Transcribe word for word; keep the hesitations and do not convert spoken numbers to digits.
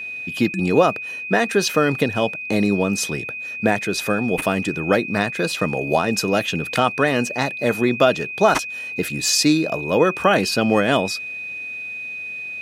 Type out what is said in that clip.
Keeping you up, Mattress Firm can help anyone sleep. Mattress Firm will find you the right mattress from a wide selection of top brands at every budget. Plus, if you see a lower price somewhere else,